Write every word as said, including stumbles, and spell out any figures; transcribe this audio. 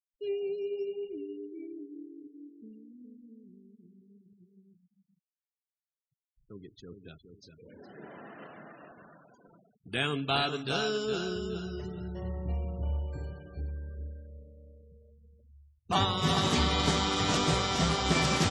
Don't get choked up. Down by the dove, pond.